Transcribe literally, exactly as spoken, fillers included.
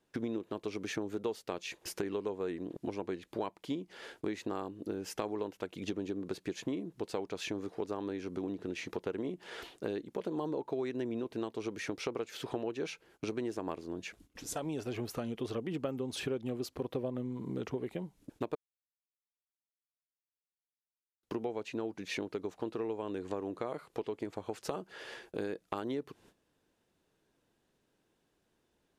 minut na to, żeby się wydostać z tej lodowej, można powiedzieć, pułapki, wyjść na stały ląd taki, gdzie będziemy bezpieczni, bo cały czas się wychładzamy i żeby uniknąć hipotermii. I potem mamy około jednej minuty na to, żeby się przebrać w suchą odzież, żeby nie zamarznąć. Czy sami jesteśmy w stanie to zrobić, będąc średnio wysportowanym człowiekiem? Na pewno próbować i nauczyć się tego w kontrolowanych warunkach pod okiem fachowca, a nie